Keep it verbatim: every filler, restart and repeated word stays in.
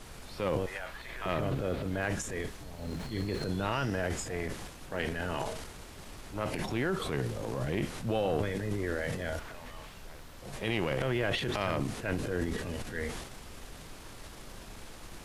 So, well, yeah, um, the, the MagSafe, um, you can get the non-MagSafe right now. Not the clear clear though, right? Whoa. Oh, wait, maybe you're right, yeah. Anyway. Oh yeah, it should have um, ten thirty twenty-three.